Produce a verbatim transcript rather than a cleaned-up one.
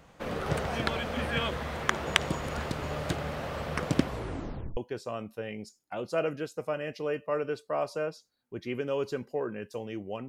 Focus on things outside of just the financial aid part of this process, which even though it's important, it's only one